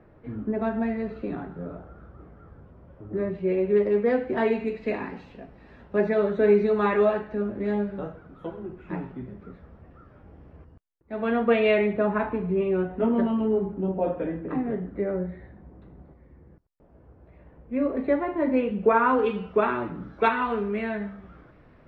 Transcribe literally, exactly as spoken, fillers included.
O negócio mais assim, ó, do, do jeito, vê aí o que, que você acha. Fazer o um sorrisinho maroto. Vendo? Tá, só um minutinho aqui. Eu vou no banheiro então, rapidinho. Não, não, não, não, não, não pode, peraí, peraí. Ai, meu Deus. Viu? Você vai fazer igual, igual, igual mesmo?